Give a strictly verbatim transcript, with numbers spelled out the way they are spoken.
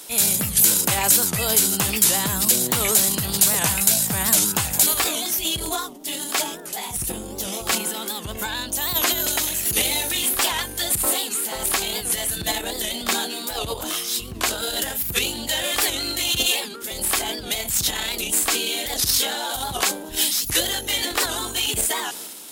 As I'm putting them down, pulling them round, round. Soon as he walked through that classroom door, he's all over primetime news. Mary's got the same size hands as Marilyn Monroe. She put her fingers in the imprints that Met's Chinese theater show. She could have been a movie star.